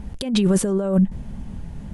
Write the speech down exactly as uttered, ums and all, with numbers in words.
Genji was alone.